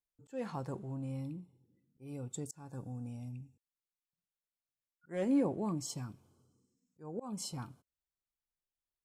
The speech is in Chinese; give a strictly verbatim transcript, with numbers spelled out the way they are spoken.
最好的五年，也有最差的五年。人有妄想，有妄想